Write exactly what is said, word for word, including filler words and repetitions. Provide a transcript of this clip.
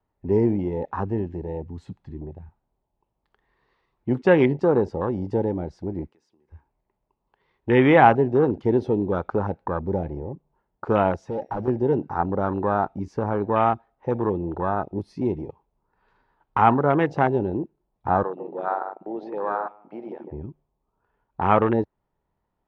레위의 아들들의 모습들입니다. 육 장 일 절에서 이 절의 말씀을 읽겠습니다. 레위의 아들들은 게르손과 그핫과 무라리요. 그핫의 아들들은 아므람과 이스할과 헤브론과 우시엘이요. 아므람의 자녀는 아론과 모세와 미리암이요. 아론의